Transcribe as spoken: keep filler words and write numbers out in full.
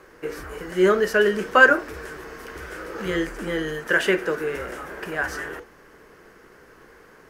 de dónde sale el disparo y el, y el trayecto que, que hace.